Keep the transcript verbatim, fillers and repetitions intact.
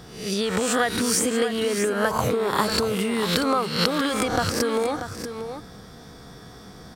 Bonjour à tous, c'est Emmanuel Macron attendu demain dans le département.